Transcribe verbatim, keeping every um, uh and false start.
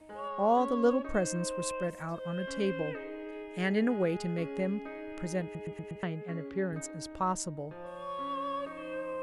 All the little presents were spread out on a table, and in a way to make them present an appearance as possible.